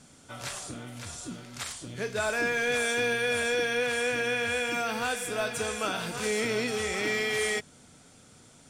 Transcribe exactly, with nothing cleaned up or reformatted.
پدر حضرت مهدی